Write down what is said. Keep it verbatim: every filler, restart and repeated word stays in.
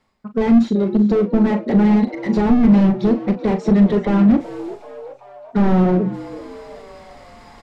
Plan ছিল কিন্তু কোনো একটা মানে যাওয়া হয় না আর কি একটা অ্যাক্সিডেন্টের কারণে। আর